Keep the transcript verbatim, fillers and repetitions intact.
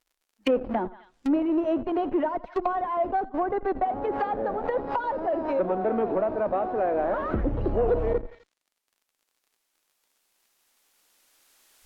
देखना, मेरे लिए एक दिन एक राजकुमार आएगा घोड़े पे बैठ के साथ समुद्र पार करके। समंदर में घोड़ा तेरा बाप चलाएगा है?